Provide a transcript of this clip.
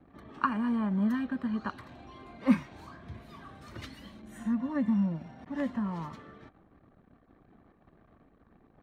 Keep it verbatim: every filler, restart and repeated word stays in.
あ、いやいや、狙い方下手。すごい、でも取れた。